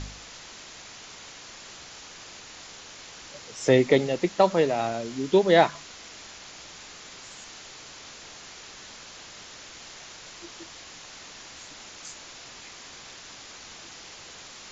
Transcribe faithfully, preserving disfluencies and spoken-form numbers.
Xê kênh TikTok hay là YouTube ấy à?